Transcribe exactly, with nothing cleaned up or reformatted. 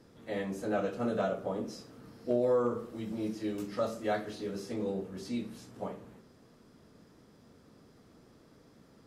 and send out a ton of data points, or we'd need to trust the accuracy of a single receive point.